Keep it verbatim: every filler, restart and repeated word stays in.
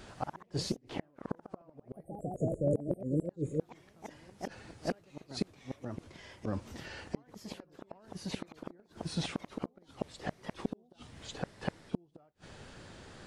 I have to see the camera. Room. Room. This is this is this is